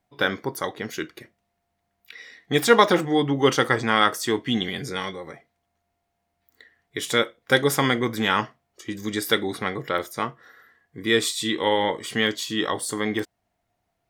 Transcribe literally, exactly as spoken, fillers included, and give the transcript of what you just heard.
tempo całkiem szybkie. Nie trzeba też było długo czekać na reakcję opinii międzynarodowej. Jeszcze tego samego dnia, czyli dwudziestego ósmego czerwca, wieści o śmierci austro-węgierskiej